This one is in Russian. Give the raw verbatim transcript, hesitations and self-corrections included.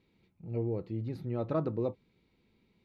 Вот. Единственная отрада была